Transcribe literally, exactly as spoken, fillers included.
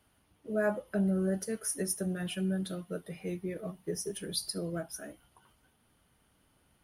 Web analytics is the measurement of the behavior of visitors to a website.